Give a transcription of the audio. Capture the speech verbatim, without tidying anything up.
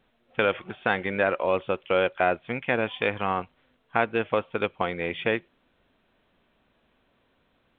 ترافیک سنگین در آزاد راه قزوین کرج تهران حد فاصله پایین شش